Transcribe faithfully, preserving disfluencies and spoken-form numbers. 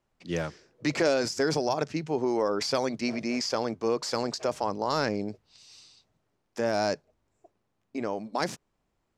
Yeah. Because there's a lot of people who are selling D V Ds, selling books, selling stuff online that, you know, my